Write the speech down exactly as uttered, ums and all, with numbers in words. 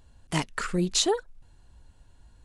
That creature?